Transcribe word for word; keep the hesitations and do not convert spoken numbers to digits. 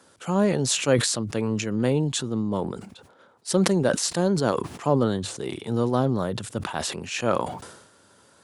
Try and strike something germane to the moment, something that stands out prominently in the limelight of the passing show.